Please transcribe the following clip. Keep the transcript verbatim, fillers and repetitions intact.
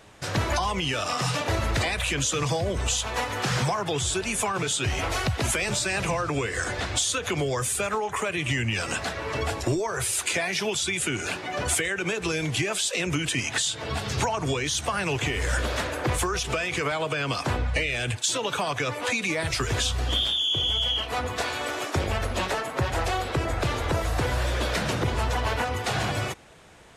Amia, Atkinson Homes, Marble City Pharmacy, Van Sant Hardware, Sycamore Federal Credit Union, Wharf Casual Seafood, Fair to Midland Gifts and Boutiques, Broadway Spinal Care, First Bank of Alabama, and Sylacauga Pediatrics.